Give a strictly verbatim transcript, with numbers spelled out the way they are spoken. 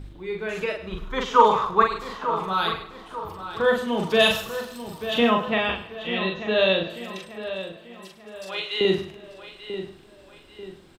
We are going to get the official weight of my personal best channel cat, and it says weight is